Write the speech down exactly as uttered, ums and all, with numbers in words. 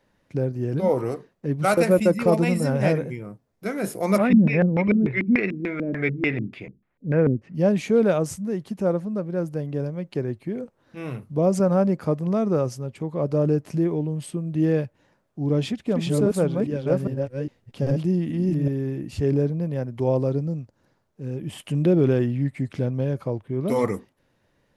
diyelim. Doğru. E, bu Zaten sefer de fiziği ona kadının izin her vermiyor. Değil mi? Ona aynen fiziği yani onun gücü izin vermiyor diyelim ki. evet yani şöyle aslında iki tarafın da biraz dengelemek gerekiyor. Hı. Bazen hani kadınlar da aslında çok adaletli olunsun diye uğraşırken bu sefer yani kendi e, şeylerinin yani doğalarının e, üstünde böyle yük yüklenmeye kalkıyorlar. Doğru.